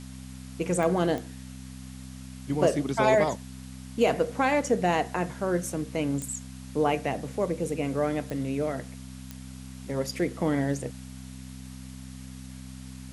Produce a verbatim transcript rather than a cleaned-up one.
because I want to. You want to see what it's all about. Yeah, but prior to that, I've heard some things like that before because, again, growing up in New York, there were street corners that